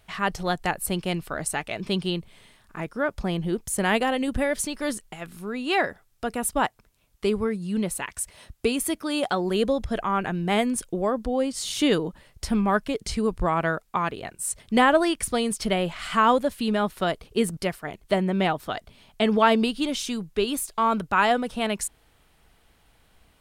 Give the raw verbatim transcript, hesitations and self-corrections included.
had to let that sink in for a second, thinking, I grew up playing hoops and I got a new pair of sneakers every year. But guess what? They were unisex. Basically, a label put on a men's or boys' shoe to market to a broader audience. Natalie explains today how the female foot is different than the male foot and why making a shoe based on the biomechanics